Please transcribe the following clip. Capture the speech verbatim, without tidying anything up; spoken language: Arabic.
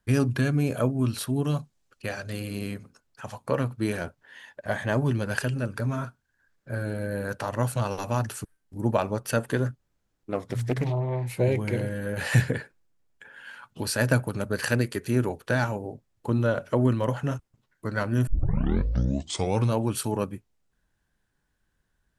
هي قدامي أول صورة يعني، هفكرك بيها. احنا أول ما دخلنا الجامعة اه اتعرفنا على بعض في جروب على الواتساب كده، لو تفتكر. اه و... فاكر. وساعتها كنا بنتخانق كتير وبتاع، وكنا أول ما رحنا كنا عاملين وتصورنا أول صورة دي.